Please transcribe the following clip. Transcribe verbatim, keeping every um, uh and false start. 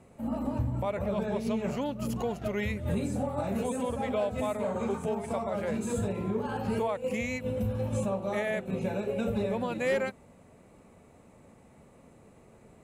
para que nós possamos juntos construir um futuro melhor para o povo itapajense. Estou aqui é, de uma maneira